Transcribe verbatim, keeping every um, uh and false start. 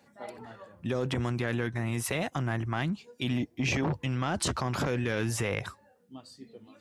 Lors du mondial organisé en Allemagne, il joue un match contre le Zaïre.